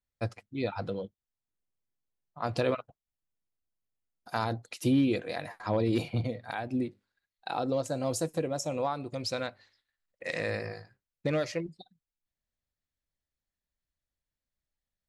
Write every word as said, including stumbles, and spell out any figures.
كانت كتير حد ما قعد تقريبا. قعد كتير يعني حوالي قعد لي قعد له مثلا، هو مسافر مثلا وهو عنده كام سنة؟ آه اتنين وعشرين مثلا.